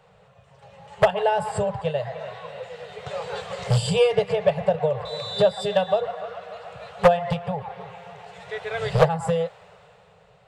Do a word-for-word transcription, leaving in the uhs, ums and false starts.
पहला शॉट केले, ये देखिए बेहतर गोल जर्सी नंबर बाईस। यहाँ से